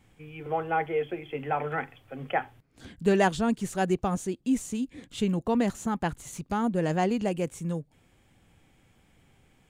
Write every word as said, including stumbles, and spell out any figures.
Ils vont l'encaisser, c'est de l'argent, c'est une carte. De l'argent qui sera dépensé ici, chez nos commerçants participants de la vallée de la Gatineau.